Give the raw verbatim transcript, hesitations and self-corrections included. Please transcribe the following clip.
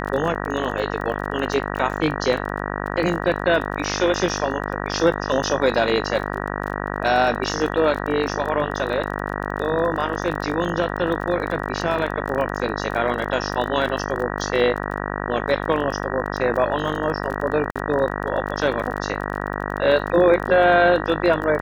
তোমার কি মনে হয় যে বর্তমানে যে ট্রাফিক জ্যাম, এটা কিন্তু একটা বিশ্ববাসীর সমস্যা, বিশ্বব্যাপী সমস্যা হয়ে দাঁড়িয়েছে আর কি। আহ, বিশেষত আর কি শহর অঞ্চলে। তো মানুষের জীবনযাত্রার উপর এটা বিশাল একটা প্রভাব ফেলছে, কারণ এটা সময় নষ্ট করছে, তোমার পেট্রোল নষ্ট করছে বা অন্যান্য সম্পদের কিন্তু একটু অপচয় ঘটাচ্ছে। আহ, তো এটা যদি আমরা